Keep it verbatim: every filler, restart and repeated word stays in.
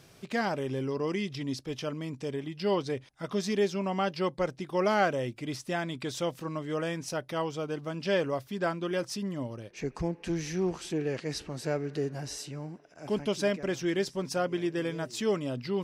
le loro origini, specialmente religiose. Ha così reso un omaggio particolare ai cristiani che soffrono violenza a causa del Vangelo, affidandoli al Signore. Conto sempre sui responsabili delle nazioni, ha aggiunto,